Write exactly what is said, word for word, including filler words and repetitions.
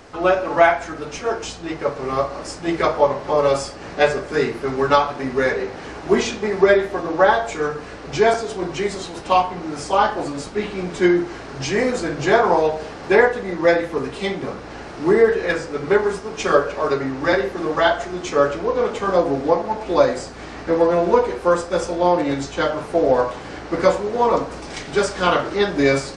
Let the rapture of the church sneak up on us, sneak up on upon us as a thief, and we're not to be ready. We should be ready for the rapture, just as when Jesus was talking to the disciples and speaking to Jews in general, they're to be ready for the kingdom. We're, as the members of the church, are to be ready for the rapture of the church. And we're going to turn over one more place, and we're going to look at First Thessalonians chapter four, because we want to just kind of end this